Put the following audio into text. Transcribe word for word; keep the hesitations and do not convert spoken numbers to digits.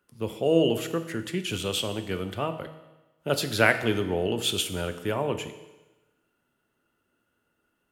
The whole of Scripture teaches us on a given topic. That's exactly the role of systematic theology.